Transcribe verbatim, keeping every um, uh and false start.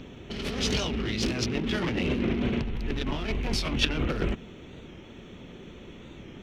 First Hell Priest has been terminated. The demonic consumption of Earth